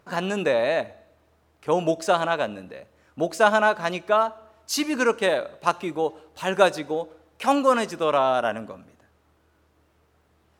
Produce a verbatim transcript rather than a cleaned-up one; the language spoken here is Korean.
갔는데 겨우 목사 하나 갔는데 목사 하나 가니까 집이 그렇게 바뀌고 밝아지고 경건해지더라라는 겁니다.